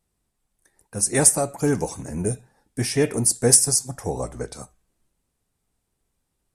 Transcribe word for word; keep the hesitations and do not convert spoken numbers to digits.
Das erste Aprilwochenende beschert uns bestes Motorradwetter.